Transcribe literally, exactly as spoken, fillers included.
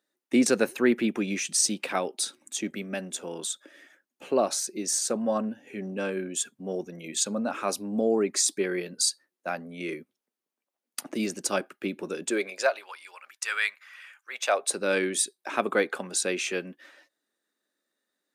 These are the three people you should seek out to be mentors. Plus is someone who knows more than you, someone that has more experience than you. These are the type of people that are doing exactly what you want to be doing. Reach out to those, have a great conversation.